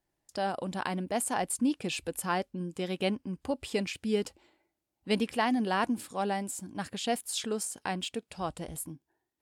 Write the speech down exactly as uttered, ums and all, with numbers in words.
unter einem besser als niekisch bezahlten Dirigenten Puppchen spielt, wenn die kleinen Ladenfräuleins nach Geschäftsschluss ein Stück Torte essen.